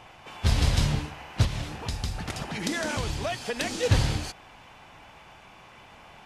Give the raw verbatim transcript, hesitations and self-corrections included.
You hear how his leg connected?